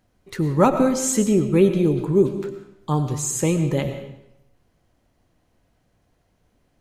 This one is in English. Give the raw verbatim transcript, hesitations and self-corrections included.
to Rubber City Radio Group on the same day.